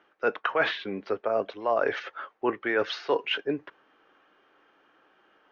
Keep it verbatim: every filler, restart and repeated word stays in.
that questions about life would be of such importance